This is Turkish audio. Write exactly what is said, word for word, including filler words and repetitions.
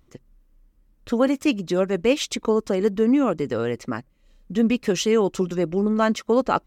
Tuvalete gidiyor ve beş çikolatayla dönüyor dedi öğretmen. Dün bir köşeye oturdu ve burnundan çikolata